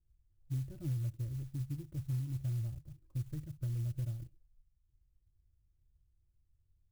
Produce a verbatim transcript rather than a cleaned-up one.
All'interno della chiesa si sviluppa su un'unica navata, con sei cappelle laterali.